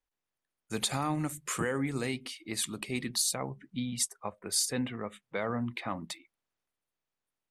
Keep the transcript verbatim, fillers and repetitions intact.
The town of Prairie Lake is located southeast of the center of Barron County.